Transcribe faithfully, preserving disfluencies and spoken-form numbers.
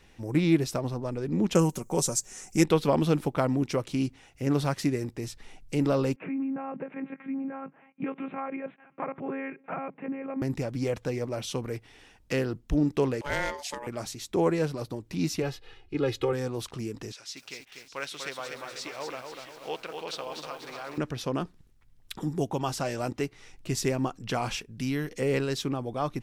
morir, estamos hablando de muchas otras cosas. Y entonces vamos a enfocar mucho aquí en los accidentes, en la ley criminal, defensa criminal y otras áreas para poder uh, tener la mente abierta y hablar sobre el punto legal, sobre las historias, las noticias y la historia de los clientes. Así que por eso se va a llamar así. Ahora, otra cosa, vamos a agregar una persona un poco más adelante que se llama Josh Deere. Él es un abogado que